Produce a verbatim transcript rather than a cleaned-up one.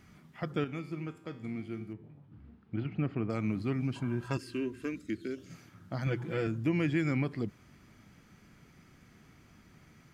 حتى نزل متقدم من جندوب نجمش نفرض على النزول مش اللي يخصو. فهمت كيف؟ احنا دوما يجينا مطلب